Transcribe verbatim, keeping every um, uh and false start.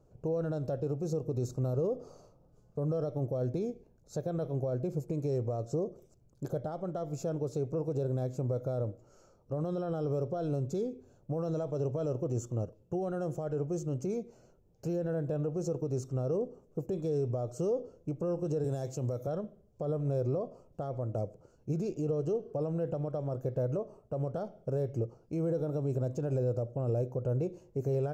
Two hundred and thirty rupees వరకు తీసుకున్నారు. రెండో రకం క్వాలిటీ, సెకండ్ రకం క్వాలిటీ ఫిఫ్టీన్ కేజీ బాక్సు. ఇక టాప్ అండ్ టాప్ విషయానికి వస్తే ఇప్పటివరకు జరిగిన యాక్షన్ ప్రకారం రెండు వందల నలభై రూపాయల నుంచి మూడు వందల పది రూపాయల వరకు తీసుకున్నారు. Two hundred and forty rupees నుంచి three hundred and ten rupees వరకు తీసుకున్నారు ఫిఫ్టీన్ కేజీ బాక్సు. ఇప్పటివరకు జరిగిన యాక్షన్ ప్రకారం పలంనేరులో టాప్ అండ్ టాప్. ఇది ఈరోజు పలంనేరు టమోటా మార్కెట్ యార్డ్లో టమోటా రేట్లు. ఈ వీడియో కనుక మీకు నచ్చినట్లయితే తప్పకుండా లైక్ కొట్టండి. ఇక ఇలా